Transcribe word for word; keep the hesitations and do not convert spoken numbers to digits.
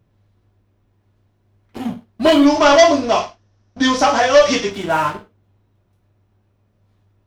มึงรู้ไหมว่ามึงเนาะดิวซัพพลายเออร์ผิดไปกี่ล้าน